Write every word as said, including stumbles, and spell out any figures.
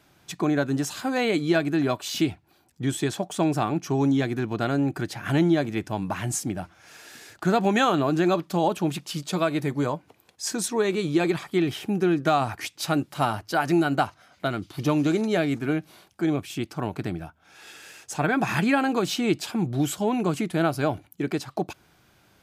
정치권이라든지 사회의 이야기들 역시 뉴스의 속성상 좋은 이야기들보다는 그렇지 않은 이야기들이 더 많습니다. 그러다 보면 언젠가부터 조금씩 지쳐가게 되고요. 스스로에게 이야기를 하길 힘들다, 귀찮다, 짜증난다 라는 부정적인 이야기들을 끊임없이 털어놓게 됩니다. 사람의 말이라는 것이 참 무서운 것이 되나서요. 이렇게 자꾸